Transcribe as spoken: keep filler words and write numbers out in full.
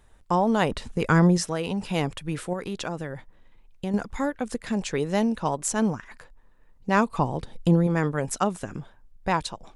All night the armies lay encamped before each other, in a part of the country then called Senlac, now called, in remembrance of them, Battle.